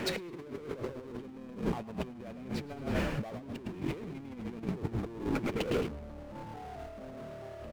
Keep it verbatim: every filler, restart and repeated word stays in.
আমন্ত্রণ জানিয়েছিলাম।